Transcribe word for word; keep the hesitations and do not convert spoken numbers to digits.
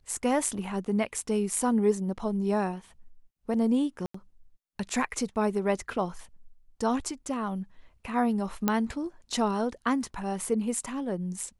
Scarcely had the next day's sun risen upon the earth, when an eagle, attracted by the red cloth, darted down, carrying off mantle, child, and purse in his talons.